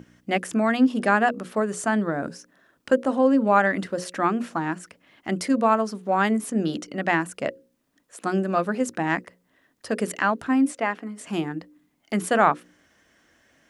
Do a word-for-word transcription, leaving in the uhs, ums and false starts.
Next morning he got up before the sun rose, put the holy water into a strong flask, and two bottles of wine and some meat in a basket, slung them over his back, took his alpine staff in his hand, and set off.